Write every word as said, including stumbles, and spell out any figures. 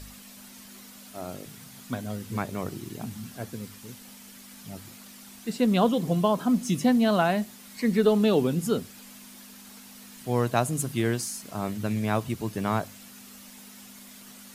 呃 minority minority 一样 ethnically。这些苗族同胞，他们几千年来甚至都没有文字。For thousands of years, um, the Miao people did not